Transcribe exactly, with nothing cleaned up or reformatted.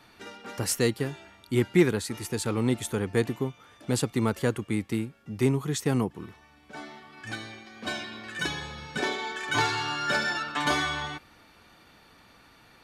Τα στέκια, η επίδραση της Θεσσαλονίκης στο ρεμπέτικο μέσα από τη ματιά του ποιητή Ντίνου Χριστιανόπουλου.